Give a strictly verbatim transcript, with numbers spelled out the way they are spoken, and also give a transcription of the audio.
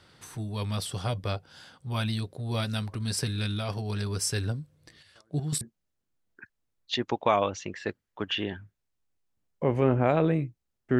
wa masahaba waliokuwa na mtume sallallahu alaihi wasallam kuhusu tipo qual assim que você curtia? O Van Halen